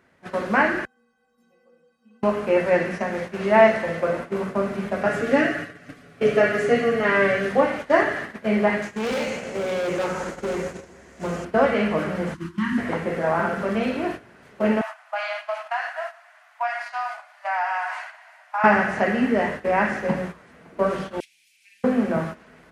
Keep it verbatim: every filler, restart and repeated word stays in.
formal, de colectivos que realizan actividades con colectivos con discapacidad, establecer una encuesta en la que eh, los monitores o los estudiantes que trabajan con ellos pues nos vayan contando cuáles son las salidas que hacen con sus alumnos